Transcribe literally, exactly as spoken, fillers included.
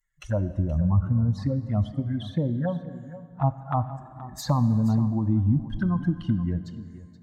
lite grann. Man generaliserar lite grann. Skulle du säga att, att samhällena i både Egypten och Turkiet